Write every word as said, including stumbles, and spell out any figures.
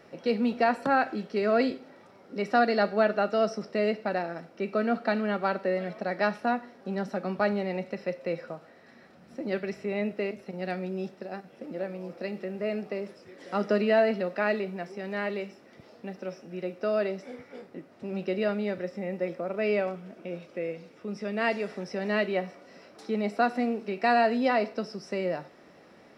que es mi casa y que hoy les abre la puerta a todos ustedes para que conozcan una parte de nuestra casa y nos acompañen en este festejo. Señor Presidente, señora Ministra, señora Ministra Intendentes, autoridades locales, nacionales, nuestros directores, mi querido amigo Presidente del Correo, este, funcionarios, funcionarias, quienes hacen que cada día esto suceda.